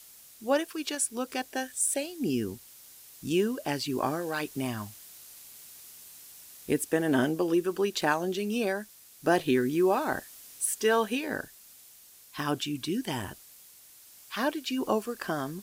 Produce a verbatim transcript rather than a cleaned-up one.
What if we just look at the same you? You as you are right now. It's been an unbelievably challenging year, but here you are, still here. How'd you do that? How did you overcome